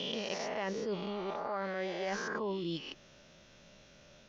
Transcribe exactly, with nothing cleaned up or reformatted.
and to former colleague.